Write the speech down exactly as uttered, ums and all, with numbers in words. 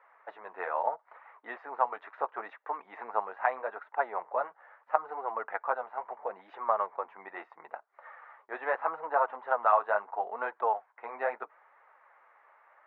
하시면 돼요. 일 승 선물 즉석조리식품, 이 승 선물 사 인 가족 스파 이용권, 삼 승 선물 백화점 상품권 이십만 원권 준비되어 있습니다. 요즘에 삼승자가 좀처럼 나오지 않고 오늘 또 굉장히 또